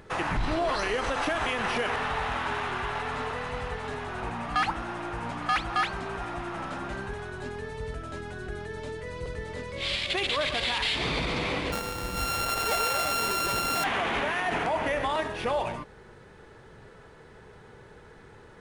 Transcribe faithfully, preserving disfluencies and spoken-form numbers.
Glory of the championship. Vigorous attack. Bad Pokemon choice.